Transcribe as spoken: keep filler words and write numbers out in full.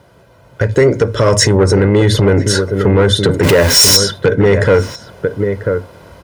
I think the party was an amusement for most of the guests, but Mirko